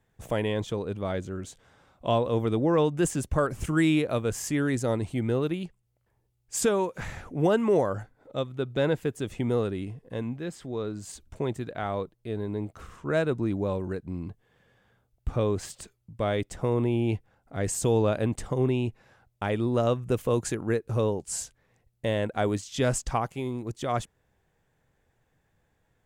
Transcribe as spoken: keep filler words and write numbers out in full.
financial advisors all over the world. This is part three of a series on humility. So one more of the benefits of humility, and this was pointed out in an incredibly well-written post by Tony Isola. And Tony, I love the folks at Ritholtz, and I was just talking with Josh